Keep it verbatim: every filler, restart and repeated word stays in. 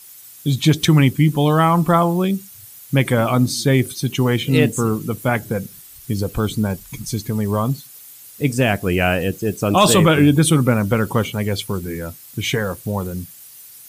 There's just too many people around, probably. Make an unsafe situation it's, for the fact that he's a person that consistently runs. Exactly. Yeah, it's it's unsafe. Also, but this would have been a better question, I guess, for the uh, the sheriff more than